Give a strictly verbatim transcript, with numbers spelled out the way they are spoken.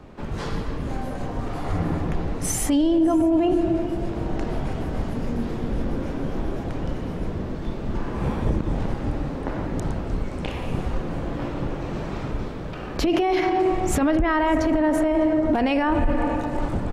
Seeing a movie. ठीक है, समझ में आ रहा है अच्छी तरह से, बनेगा।